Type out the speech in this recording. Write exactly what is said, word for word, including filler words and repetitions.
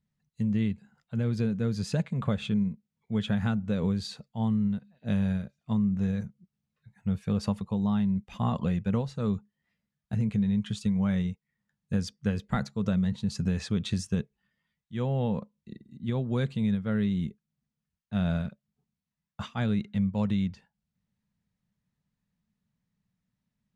Indeed. And there was a there was a second question which I had that was on uh, on the kind of philosophical line partly, but also I think in an interesting way. There's there's practical dimensions to this, which is that you're you're working in a very uh, highly embodied